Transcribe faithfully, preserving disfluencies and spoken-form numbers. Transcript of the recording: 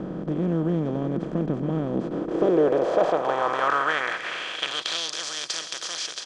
The inner ring along its front of miles thundered incessantly on the outer ring, and repelled every attempt to crush it.